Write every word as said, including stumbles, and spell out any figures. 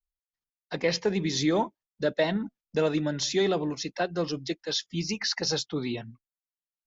Aquesta divisió depèn de la dimensió i la velocitat dels objectes físics que s'estudien.